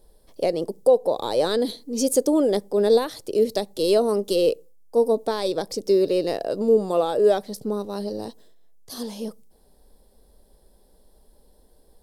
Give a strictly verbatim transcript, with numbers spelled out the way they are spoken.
ja niin kuin koko ajan, niin sitten se tunne, kun ne lähti yhtäkkiä johonkin koko päiväksi tyyliin mummolaan yöksi, että mä oon vaan sellainen, täällä ei ole